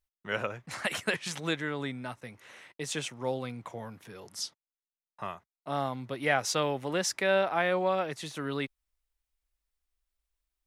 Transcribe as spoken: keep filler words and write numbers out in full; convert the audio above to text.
Really? Like, there's literally nothing. It's just rolling cornfields. Huh. Um, but yeah, so Villisca, Iowa, it's just a really